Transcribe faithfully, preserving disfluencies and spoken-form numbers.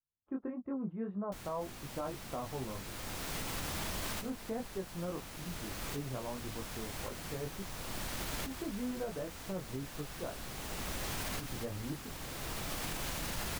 que o trinta e um dias de Natal já está rolando. Não esquece de assinar o feed, seja lá onde você ouve o podcast, e seguir a Iradex nas redes sociais. Se quiser nisso,